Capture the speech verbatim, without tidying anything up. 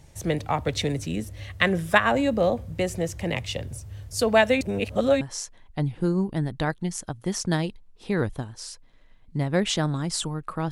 opportunities and valuable business connections. So whether you and who in the darkness of this night heareth us, never shall my sword cross